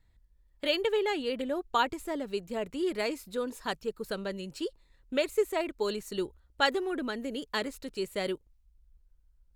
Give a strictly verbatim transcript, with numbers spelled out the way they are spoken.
రెండువేల ఏడులో పాఠశాల విద్యార్థి రైస్ జోన్స్ హత్యకు సంబంధించి మెర్సీసైడ్ పోలీసులు పదమూడు మందిని అరెస్టు చేశారు.